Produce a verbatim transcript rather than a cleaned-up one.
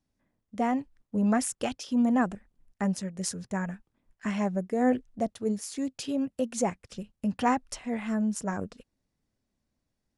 "Then we must get him another," answered the Sultana. "I have a girl that will suit him exactly," and clapped her hands loudly.